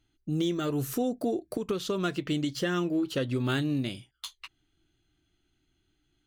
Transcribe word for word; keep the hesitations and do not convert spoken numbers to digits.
Ni marufuku kutosoma kipindi changu cha Jumanne.